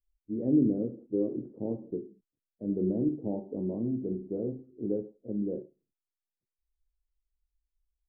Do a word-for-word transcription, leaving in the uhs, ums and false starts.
The animals were exhausted, and the men talked among themselves less and less.